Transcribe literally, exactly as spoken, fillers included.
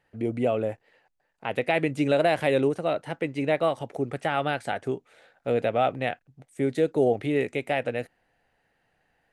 เบียวๆเลยอาจจะใกล้เป็นจริงแล้วก็ได้ใครจะรู้ถ้าก็ถ้าเป็นจริงได้ก็ขอบคุณพระเจ้ามากสาธุเออแต่ว่าเนี่ยฟิวเจอร์โกของพี่ใกล้ๆตอนนี้